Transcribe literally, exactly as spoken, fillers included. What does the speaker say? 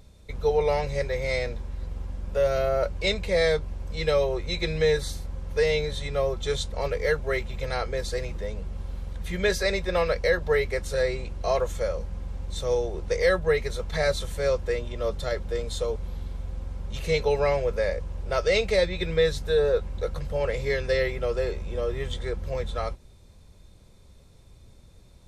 go along hand in hand. The in-cab, you know, you can miss things, you know, just on the air brake. You cannot miss anything. If you miss anything on the air brake, it's a auto fail. So the air brake is a pass or fail thing, you know, type thing. So you can't go wrong with that. Now the in-cab, you can miss the, the component here and there, you know, they, you know, you just get points knocked.